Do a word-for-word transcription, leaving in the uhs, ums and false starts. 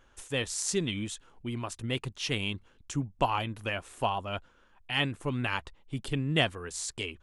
their sinews we must make a chain to bind their father, and from that he can never escape.